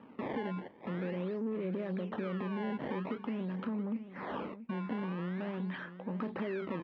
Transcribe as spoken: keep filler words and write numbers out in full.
Embeera y'obwire eri ahagati ya dimukika ikumi na kamwe n'ikumi na munaana kwonka tiharoho